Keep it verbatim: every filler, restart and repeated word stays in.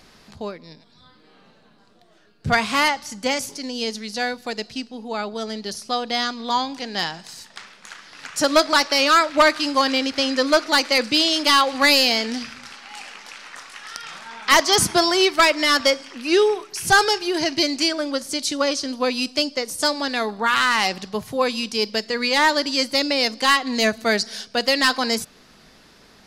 important. Perhaps destiny is reserved for the people who are willing to slow down long enough to look like they aren't working on anything, to look like they're being outran. I just believe right now that you, some of you have been dealing with situations where you think that someone arrived before you did, but the reality is they may have gotten there first, but they're not going to